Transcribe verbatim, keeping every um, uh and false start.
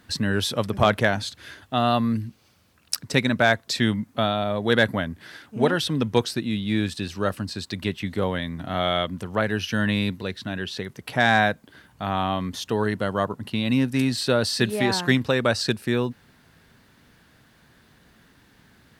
listeners of the podcast, um, taking it back to uh, way back when, mm-hmm. what are some of the books that you used as references to get you going? Um, The Writer's Journey, Blake Snyder's Save the Cat, um, Story by Robert McKee. Any of these? Uh, Sid yeah. Field, Screenplay by Sid Field?